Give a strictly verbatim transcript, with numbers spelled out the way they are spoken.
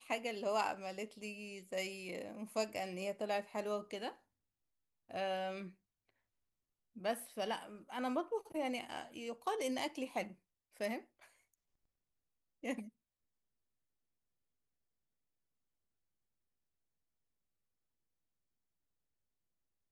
حاجة اللي هو عملت لي زي مفاجأة ان هي طلعت حلوة وكده. أم، بس فلا انا بطبخ يعني، يقال ان اكلي حلو، فاهم؟ يعني